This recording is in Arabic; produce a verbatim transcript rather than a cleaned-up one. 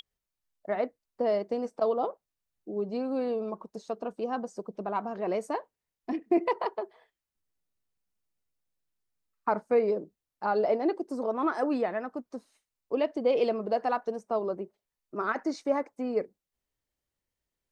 لعبت تنس طاولة، ودي ما كنتش شاطرة فيها بس كنت بلعبها غلاسة. حرفيا. آه، لان انا كنت صغننه قوي، يعني انا كنت في اولى ابتدائي لما بدات العب تنس طاوله دي، ما قعدتش فيها كتير.